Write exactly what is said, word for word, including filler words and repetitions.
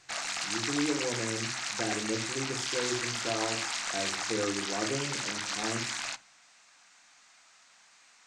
usually a woman that initially displays themselves as very loving and kind.